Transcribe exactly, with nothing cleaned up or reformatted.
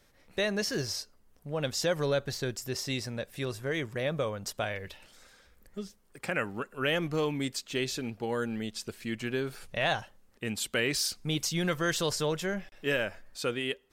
Ben, this is one of several episodes this season that feels very Rambo-inspired. It was kind of R- Rambo meets Jason Bourne meets The Fugitive. Yeah. In space. Meets Universal Soldier. Yeah. So the